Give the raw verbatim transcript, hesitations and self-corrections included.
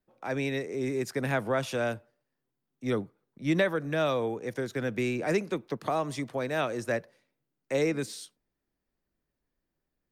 I mean, it, it's going to have Russia, you know, you never know if there's going to be, I think the, the problems you point out is that, A, this